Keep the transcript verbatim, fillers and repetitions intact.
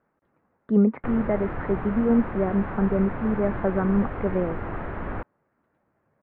Die Mitglieder des Präsidiums werden von der Mitgliederversammlung gewählt.